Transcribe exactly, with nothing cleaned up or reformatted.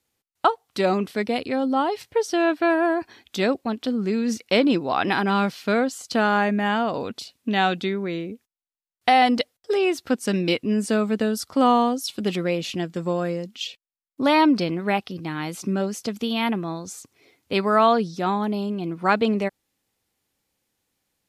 Oh, don't forget your life preserver. Don't want to lose anyone on our first time out, now do we? And please put some mittens over those claws for the duration of the voyage." Lambden recognized most of the animals. They were all yawning and rubbing their